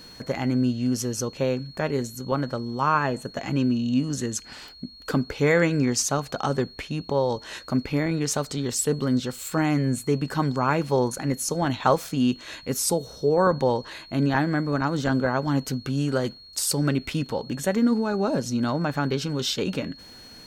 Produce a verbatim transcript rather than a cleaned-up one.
that the enemy uses, okay? That is one of the lies that the enemy uses. Comparing yourself to other people, comparing yourself to your siblings, your friends, they become rivals, and it's so unhealthy. It's so horrible. And yeah, I remember when I was younger, I wanted to be like so many people because I didn't know who I was, you know, my foundation was shaken.